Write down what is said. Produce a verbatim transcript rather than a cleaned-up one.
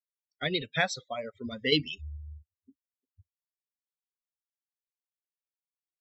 I need a pacifier for my baby.